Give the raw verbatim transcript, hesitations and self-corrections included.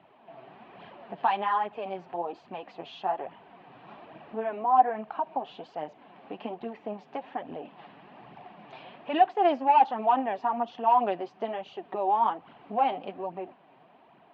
The finality in his voice makes her shudder. We're a modern couple, she says. We can do things differently. He looks at his watch and wonders how much longer this dinner should go on, when it will be